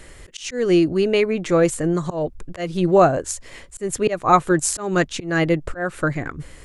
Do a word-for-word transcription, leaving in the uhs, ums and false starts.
Surely we may rejoice in the hope that he was, since we have offered so much united prayer for him.